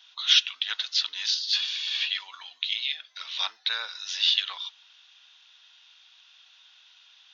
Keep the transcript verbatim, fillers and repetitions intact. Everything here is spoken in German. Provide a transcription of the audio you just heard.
studierte zunächst Philologie, wandte sich jedoch